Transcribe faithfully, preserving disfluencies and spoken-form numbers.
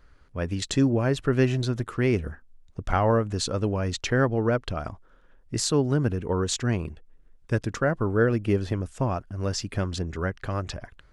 By these two wise provisions of the Creator, the power of this otherwise terrible reptile is so limited or restrained that the trapper rarely gives him a thought unless he comes in direct contact.